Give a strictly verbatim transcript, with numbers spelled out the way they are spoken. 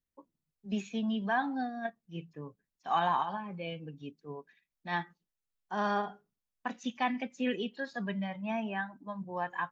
Di sini banget gitu, seolah-olah ada yang begitu. Nah, eee, percikan kecil itu sebenarnya yang membuat ak